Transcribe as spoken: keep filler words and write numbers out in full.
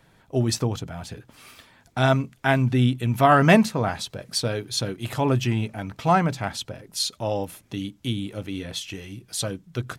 always thought about it. Um, and the environmental aspects, so so ecology and climate aspects of the E of E S G, so the